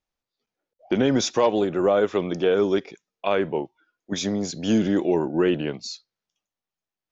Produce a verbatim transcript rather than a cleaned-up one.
The name is probably derived from the Gaelic "Aibo", which means beauty or radiance.